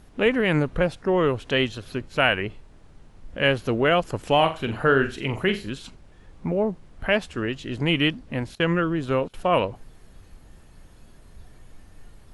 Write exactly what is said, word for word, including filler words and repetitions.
Later in the pastoral stage of society, as the wealth of flocks and herds increases, more pasturage is needed and similar results follow.